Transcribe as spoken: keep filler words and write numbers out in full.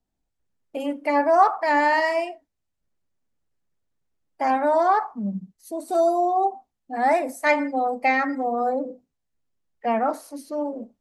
Thì cà rốt đây, cà rốt, ừ, su su. Đấy, xanh rồi, cam rồi, cà rốt su su.